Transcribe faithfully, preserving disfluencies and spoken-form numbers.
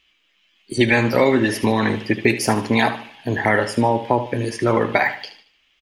He bent over this morning to pick something up, and heard a small pop in his lower back.